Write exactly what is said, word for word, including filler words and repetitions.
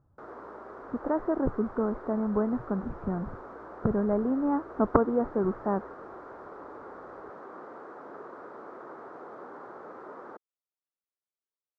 Su traje resultó estar en buenas condiciones, pero la línea no podía ser usada.